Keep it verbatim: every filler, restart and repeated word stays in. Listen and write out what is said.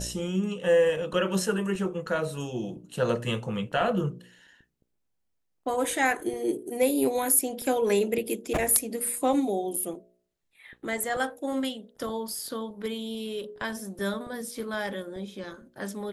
Sim, é, agora você lembra de algum caso que ela tenha comentado? Poxa, n- nenhum assim que eu lembre que tenha sido famoso. Mas ela comentou sobre as damas de laranja, as